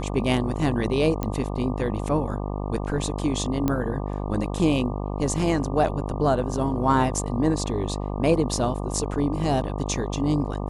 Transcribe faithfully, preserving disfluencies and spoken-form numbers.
which began with Henry the Eighth in fifteen thirty-four, with persecution and murder, when the king, his hands wet with the blood of his own wives and ministers, made himself the supreme head of the church in England.